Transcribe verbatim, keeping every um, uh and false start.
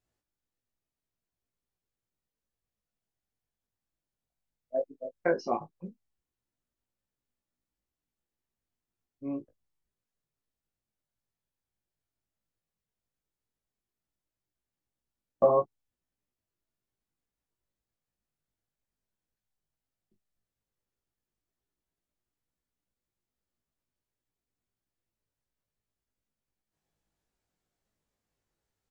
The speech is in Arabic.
صح. مم. اه.